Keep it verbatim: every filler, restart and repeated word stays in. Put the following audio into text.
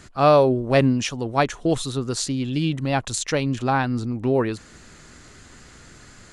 Oh, when shall the white horses of the sea lead me out to strange lands and glorious